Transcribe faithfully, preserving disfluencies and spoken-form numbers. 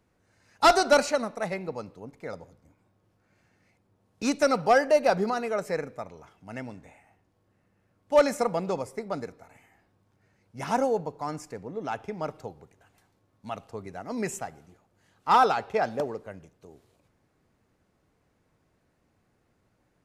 ಅದು ದರ್ಶನ್ ಹತ್ರ ಹೆಂಗೆ ಬಂತು ಅಂತ ಕೇಳಬಹುದು ನೀವು. ಈತನ ಬರ್ಡೇಗೆ ಅಭಿಮಾನಿಗಳು ಸೇರಿರ್ತಾರಲ್ಲ ಮನೆ ಮುಂದೆ, ಪೊಲೀಸರ ಬಂದೋಬಸ್ತಿಗೆ ಬಂದಿರ್ತಾರೆ. ಯಾರೋ ಒಬ್ಬ ಕಾನ್ಸ್ಟೇಬಲ್ ಲಾಠಿ ಮರ್ತು ಹೋಗ್ಬಿಟ್ಟಿದ್ದಾನೆ, ಮರ್ತು ಹೋಗಿದ್ದಾನೋ ಮಿಸ್ ಆಗಿದೆಯೋ, ಆ ಲಾಠಿ ಅಲ್ಲೇ ಉಳ್ಕೊಂಡಿತ್ತು.